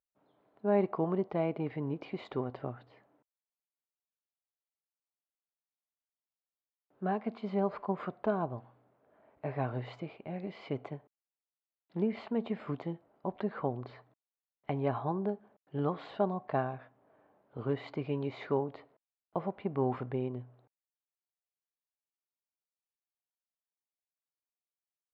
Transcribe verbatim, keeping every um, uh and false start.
waar je de komende tijd even niet gestoord wordt. Maak het jezelf comfortabel en ga rustig ergens zitten, liefst met je voeten op de grond en je handen los van elkaar, rustig in je schoot of op je bovenbenen.